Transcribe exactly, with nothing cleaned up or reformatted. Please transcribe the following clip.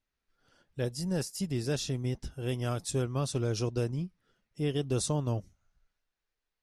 La dynastie des Hachémites régnant actuellement sur la Jordanie hérite de son nom.